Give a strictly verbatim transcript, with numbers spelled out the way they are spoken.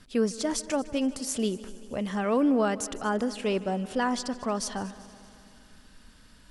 He was just dropping to sleep when her own words to Aldous Raeburn flashed across her.